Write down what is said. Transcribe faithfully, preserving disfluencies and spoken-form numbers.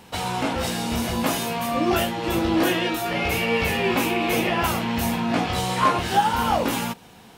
When do we see? I don't know.